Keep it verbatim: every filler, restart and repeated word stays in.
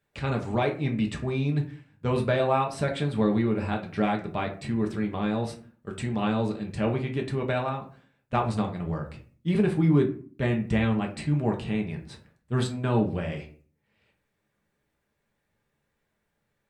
kind of right in between those bailout sections where we would have had to drag the bike two or three miles or two miles until we could get to a bailout, that was not going to work. Even if we would bend down like two more canyons, there's no way.